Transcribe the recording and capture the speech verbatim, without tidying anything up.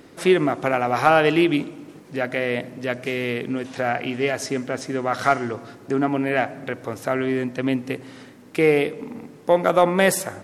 Firmas para la bajada del I B I, ya que, ya que nuestra idea siempre ha sido bajarlo de una manera responsable, evidentemente, que ponga dos mesas